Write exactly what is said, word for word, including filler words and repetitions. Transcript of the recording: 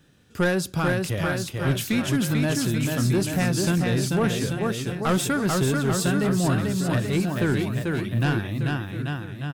Pres Podcast, which features the message from this past Sunday's worship. Our services are Sunday mornings at eight thirty, nine, nine, nine.